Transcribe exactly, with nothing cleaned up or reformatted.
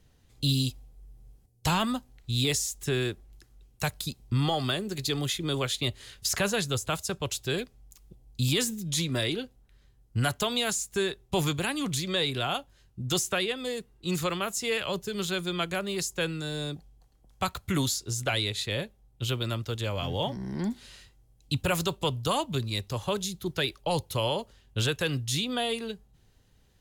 I tam jest taki moment, gdzie musimy właśnie wskazać dostawcę poczty. Jest Gmail, natomiast po wybraniu Gmaila dostajemy informację o tym, że wymagany jest ten Pak Plus, zdaje się, żeby nam to działało. Mhm. I prawdopodobnie to chodzi tutaj o to, że ten Gmail